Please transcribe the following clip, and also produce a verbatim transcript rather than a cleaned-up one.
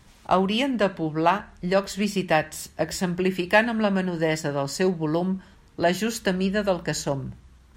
Haurien de poblar llocs visitats, exemplificant amb la menudesa del seu volum la justa mida del que som.